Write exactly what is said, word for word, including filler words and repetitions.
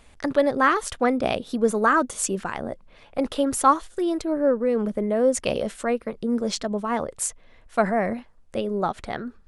And when at last one day he was allowed to see Violet, and came softly into her room with a nosegay of fragrant English double violets, for her, they loved him.